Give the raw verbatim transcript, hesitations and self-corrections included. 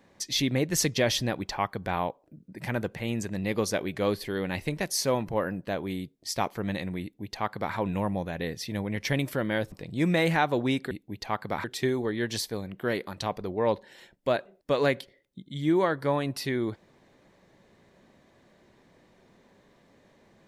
she made the suggestion that we talk about the kind of the pains and the niggles that we go through. And I think that's so important that we stop for a minute and we we talk about how normal that is. You know, when you're training for a marathon thing, you may have a week or we talk about or two where you're just feeling great on top of the world. But but like you are going to